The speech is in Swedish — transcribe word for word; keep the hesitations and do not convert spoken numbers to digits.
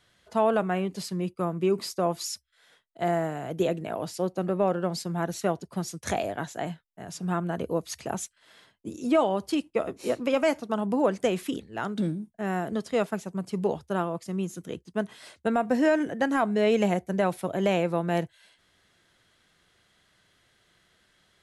talar man ju inte så mycket om bokstavsdiagnoser, eh, utan då var det de som hade svårt att koncentrera sig eh, som hamnade i obsklass. Jag tycker, jag, jag vet att man har behållit det i Finland. Mm. Uh, nu tror jag faktiskt att man tog bort det där också, jag minns inte riktigt. Men, men man behöll den här möjligheten då för elever med